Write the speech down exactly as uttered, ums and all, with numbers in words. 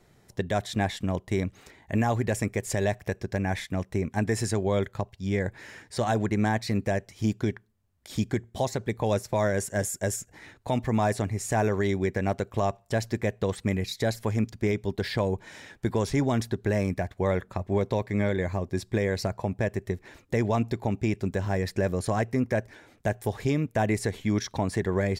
the Dutch national team, and now he doesn't get selected to the national team, and this is a World Cup year. So I would imagine that he could he could possibly go as far as, as as compromise on his salary with another club just to get those minutes, just for him to be able to show, because he wants to play in that World Cup. We were talking earlier how these players are competitive. They want to compete on the highest level. So I think that that for him, that is a huge consideration.